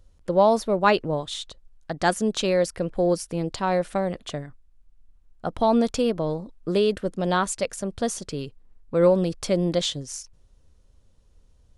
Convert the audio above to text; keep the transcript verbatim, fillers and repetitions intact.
The walls were whitewashed. A dozen chairs composed the entire furniture. Upon the table, laid with monastic simplicity, were only tin dishes.